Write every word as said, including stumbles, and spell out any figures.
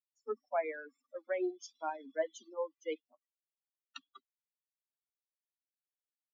for choirs, arranged by Reginald Jacob.